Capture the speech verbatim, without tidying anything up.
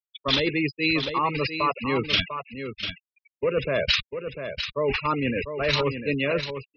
From A B C's on-the-spot news. Budapest, Budapest, pro-communist, Lejos Dinyez,